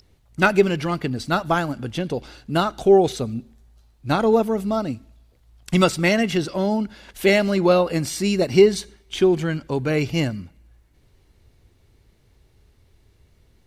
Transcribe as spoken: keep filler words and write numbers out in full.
Not given to drunkenness, not violent, but gentle, not quarrelsome, not a lover of money. He must manage his own family well and see that his children obey him.